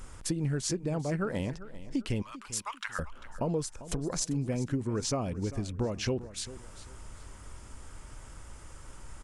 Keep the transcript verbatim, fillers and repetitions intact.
Seeing her sit down by her aunt, he came up and spoke to her, almost thrusting Vancouver aside with his broad shoulders.